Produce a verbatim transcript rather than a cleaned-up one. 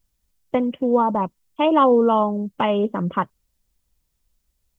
เป็นทัวร์แบบให้เราลองไปสัมผัส